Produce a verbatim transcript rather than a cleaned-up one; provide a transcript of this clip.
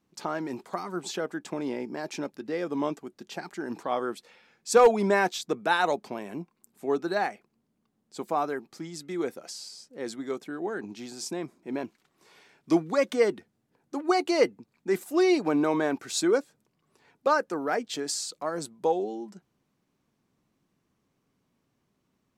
time in Proverbs chapter twenty-eight, matching up the day of the month with the chapter in Proverbs. So we match the battle plan for the day. So Father, please be with us as we go through your word. In Jesus' name, amen. The wicked, the wicked, they flee when no man pursueth, but the righteous are as bold